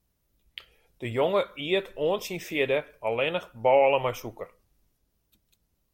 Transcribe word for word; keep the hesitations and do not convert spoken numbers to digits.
De jonge iet oant syn fjirde allinnich bolle mei sûker.